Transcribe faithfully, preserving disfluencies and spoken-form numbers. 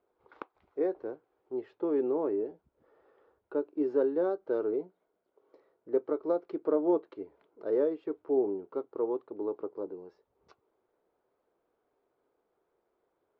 Это не что иное, как изоляторы для прокладки проводки. А я еще помню, как проводка была прокладывалась.